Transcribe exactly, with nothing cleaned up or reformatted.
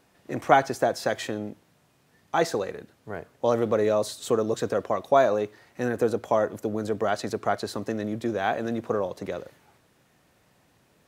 in practice that section isolated, right? While everybody else sort of looks at their part quietly, and then if there's a part, if the Windsor brass needs to practice something, then you do that, and then you put it all together.